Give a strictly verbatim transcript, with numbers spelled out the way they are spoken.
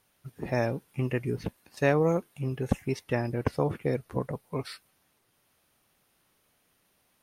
have introduced several industry-standard software protocols.